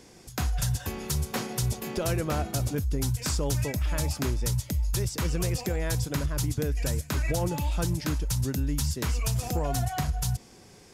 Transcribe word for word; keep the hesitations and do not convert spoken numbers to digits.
Dynamite, uplifting, soulful house music. This is a mix going out to them. Happy birthday. one hundred releases from